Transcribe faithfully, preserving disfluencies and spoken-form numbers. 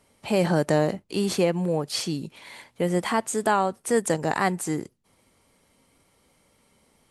配合的一些默契，就是他知道这整个案子